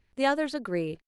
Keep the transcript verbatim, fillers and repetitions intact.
The others agreed,